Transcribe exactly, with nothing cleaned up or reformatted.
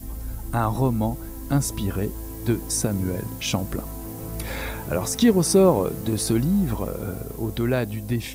un roman inspiré de Samuel Champlain. Alors ce qui ressort de ce livre, euh, au-delà du défi